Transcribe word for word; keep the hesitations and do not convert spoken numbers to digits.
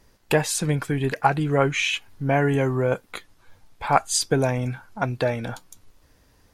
Guests have included Adi Roche, Mary O'Rourke, Pat Spillane and Dana.